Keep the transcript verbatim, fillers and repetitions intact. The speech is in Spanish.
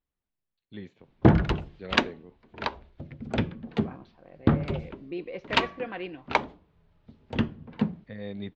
Listo, ya la tengo. Vamos a ver. Eh, vive- es terrestre o marino. Eh, ni